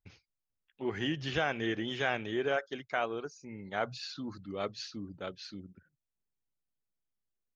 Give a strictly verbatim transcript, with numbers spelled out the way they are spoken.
O Rio de Janeiro, em janeiro, é aquele calor assim, absurdo, absurdo, absurdo.